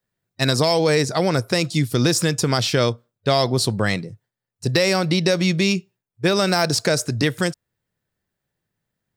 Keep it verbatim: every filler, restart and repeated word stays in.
And as always, I want to thank you for listening to my show, Dog Whistle Branding. Today on D W B, Bill and I discuss the difference